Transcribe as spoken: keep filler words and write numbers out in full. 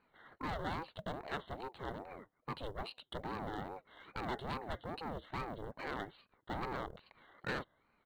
I laughed innocently, telling her that he wished to be alone, and that when looking to his friends in Paris for the night, I